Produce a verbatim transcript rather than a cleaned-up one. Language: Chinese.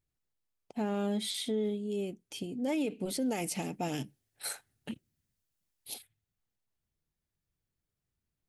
它是液体，那也不是奶茶吧？